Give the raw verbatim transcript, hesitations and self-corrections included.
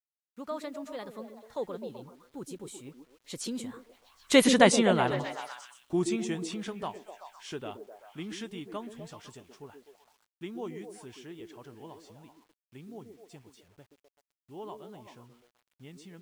如高山中吹来的风，透过了密林，不疾不徐。是清玄啊！这次是带新人来了吗？古清玄轻声道：“是的，林师弟刚从小世界里出来。”林墨雨此时也朝着罗老行礼。林墨雨见过前辈。罗老嗯了一声，年轻人